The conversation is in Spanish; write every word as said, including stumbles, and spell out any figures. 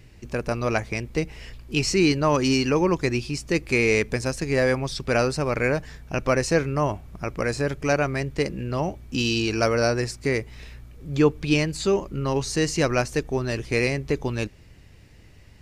tratando a la gente. Y sí, no, y luego lo que dijiste que pensaste que ya habíamos superado esa barrera, al parecer no, al parecer claramente no, y la verdad es que yo pienso, no sé si hablaste con el gerente, con el